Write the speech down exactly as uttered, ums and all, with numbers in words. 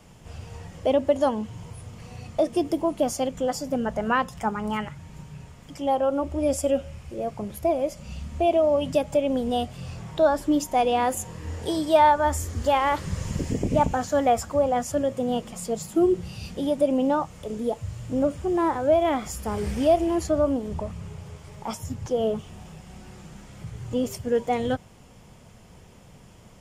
Pero perdón, es que tengo que hacer clases de matemática mañana. Y claro, no pude hacer video con ustedes, pero hoy ya terminé todas mis tareas y ya vas, ya, ya pasó la escuela, solo tenía que hacer Zoom y ya terminó el día. Nos van a ver hasta el viernes o domingo, así que disfrútenlo.